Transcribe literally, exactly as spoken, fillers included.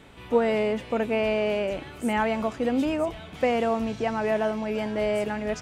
Pues porque me habían cogido en Vigo, pero mi tía me había hablado muy bien de la universidad.